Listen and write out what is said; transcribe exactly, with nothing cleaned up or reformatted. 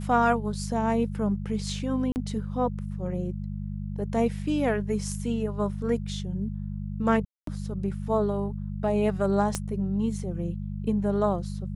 Far was I from presuming to hope for it, but I fear this sea of affliction might also be followed by everlasting misery in the loss of